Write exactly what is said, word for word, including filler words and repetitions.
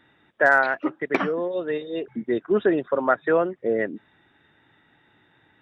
Esta, este periodo de, de cruce de información eh,